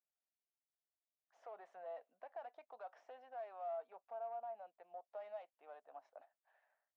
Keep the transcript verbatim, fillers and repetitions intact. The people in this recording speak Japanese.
そうですね。だから結構学生時代は酔っ払わないなんてもったいないって言われてましたね。